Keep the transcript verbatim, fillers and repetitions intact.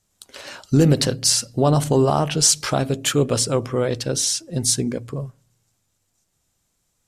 Limited, one of the largest private tour bus operators in Singapore.